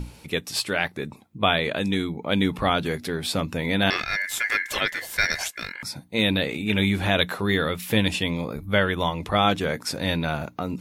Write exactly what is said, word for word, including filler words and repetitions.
get distracted by a new a new project or something. And I, and uh, you know, you've had a career of finishing very long projects, and uh,